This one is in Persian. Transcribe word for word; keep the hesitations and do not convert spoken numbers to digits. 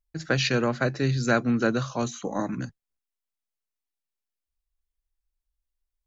و شرافتش زبون زده خاص و عامه.